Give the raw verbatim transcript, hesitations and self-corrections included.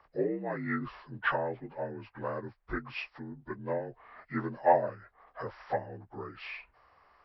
All my youth and childhood I was glad of pig's food, but now even I have found grace.